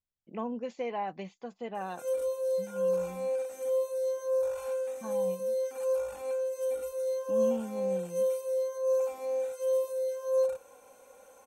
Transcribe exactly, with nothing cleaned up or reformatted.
ロングセラー、ベストセラー。うん。はい。うん。